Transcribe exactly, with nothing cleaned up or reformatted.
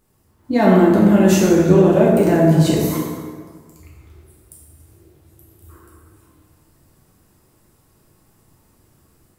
Yanlardan haraşo örgü olarak ilerleyeceğiz.